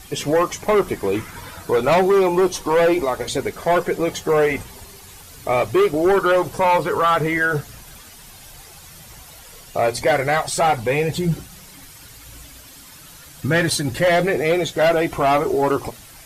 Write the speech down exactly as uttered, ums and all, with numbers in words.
This works perfectly. Well, no room looks great. Like I said, the carpet looks great. Uh, big wardrobe closet right here. Uh, it's got an outside vanity, medicine cabinet, and it's got a private water